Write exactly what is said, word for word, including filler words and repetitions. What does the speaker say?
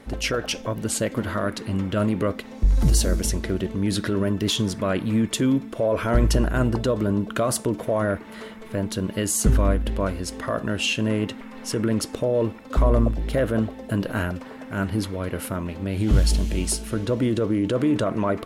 the Church of the Sacred Heart in Donnybrook. The service included musical renditions by U two, Paul Harrington and the Dublin Gospel Choir. Fenton is survived by his partner Sinead, siblings Paul, Colm, Kevin and Anne, and his wider family. May he rest in peace. For w w w dot my